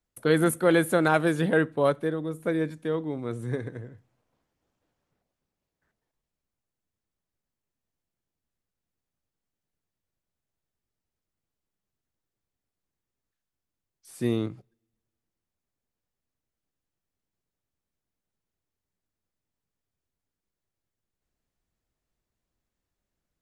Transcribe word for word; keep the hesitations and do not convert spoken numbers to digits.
Coisas colecionáveis de Harry Potter, eu gostaria de ter algumas. Sim.